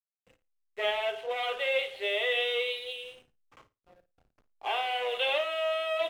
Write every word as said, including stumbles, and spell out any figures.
That's what they say. Although